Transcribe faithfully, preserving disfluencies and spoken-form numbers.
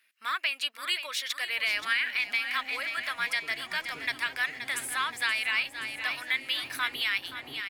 मां पंहिंजी पूरी कोशिश करे रहियो आहियां ऐं तंहिंखां पोइ बि तव्हांजा तरीक़ा कम नथा कनि त साफ़ ज़ाहिर आहे त उन्हनि में खामी आहे।